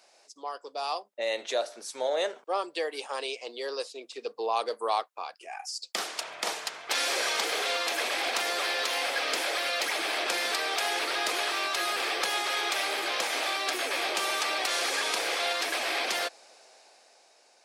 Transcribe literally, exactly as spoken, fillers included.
It's Mark LaBelle. And Justin Smolian. From Dirty Honey, and you're listening to the Blog of Rock podcast.